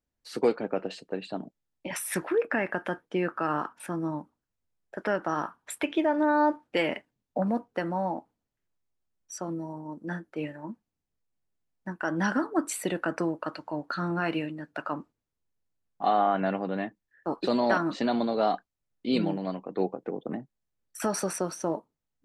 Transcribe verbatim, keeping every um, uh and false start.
すごい買い方してたりしたの？いや、すごい買い方っていうか、その、例えば素敵だなーって思っても、その、なんていうの、なんか長持ちするかどうかとかを考えるようになったかも。ああー、なるほどね。そう、そ一旦、の品物がいいうん、ものなのかどうかってことね。そうそうそうそう。